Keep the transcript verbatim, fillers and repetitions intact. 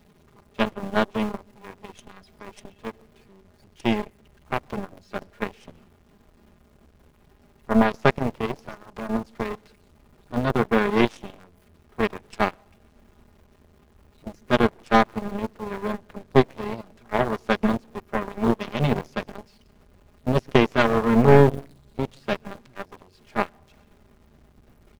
Gentle nudging your Vishnu aspiration ship to achieve optimum centration. From our second case, I will demonstrate another variation of creative chop. Instead of chopping the nuclear rim completely into all the segments before removing any of the segments, in this case I will remove each segment as it is chopped.